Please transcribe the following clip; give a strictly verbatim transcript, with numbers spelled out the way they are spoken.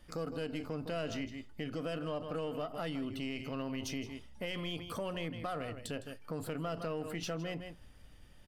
Record di contagi, il governo approva aiuti economici. Amy Coney Barrett, confermata ufficialmente